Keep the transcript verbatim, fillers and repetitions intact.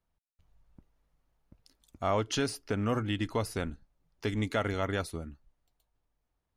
Ahotsez tenor lirikoa zen, teknika harrigarria zuen.